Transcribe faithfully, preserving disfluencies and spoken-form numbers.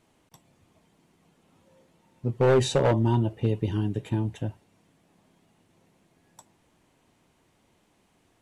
The boy saw a man appear behind the counter.